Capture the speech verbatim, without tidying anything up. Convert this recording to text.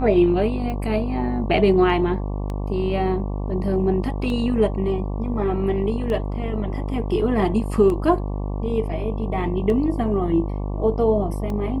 liền với cái vẻ bề ngoài mà. Thì uh, bình thường mình thích đi du lịch nè, nhưng mà mình đi du lịch theo mình thích theo kiểu là đi phượt á, đi phải đi đàn đi đứng, xong rồi ô tô hoặc xe máy